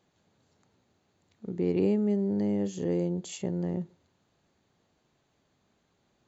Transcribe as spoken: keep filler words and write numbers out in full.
беременные женщины